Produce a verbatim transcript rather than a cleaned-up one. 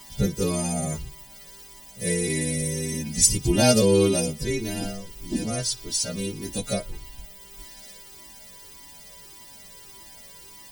respecto a eh, el discipulado, la doctrina y demás, pues a mí me toca